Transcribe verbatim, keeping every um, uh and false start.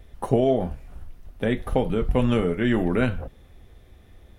K. De kodde på nøre jorde.